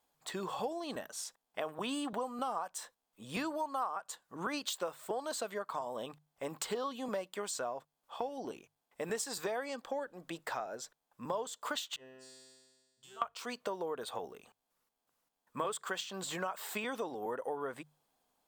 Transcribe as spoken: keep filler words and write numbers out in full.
to holiness. And we will not, you will not reach the fullness of your calling until you make yourself holy. And this is very important because most Christians do not treat the Lord as holy. Most Christians do not fear the Lord or revere